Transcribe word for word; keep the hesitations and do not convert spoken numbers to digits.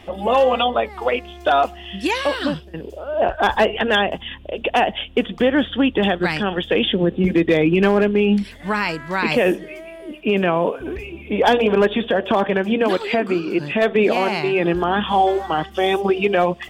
Hello and all that great stuff. Yeah. Oh, listen, uh, I, and I, I, it's bittersweet to have this right. conversation with you today. You know what I mean? Right, right. Because, you know, I didn't even let you start talking. You know, no, it's heavy. Good. It's heavy yeah. on me and in my home, my family, you know.